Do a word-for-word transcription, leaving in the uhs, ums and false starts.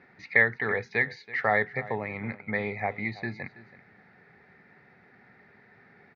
These characteristics, tripipylene may have uses in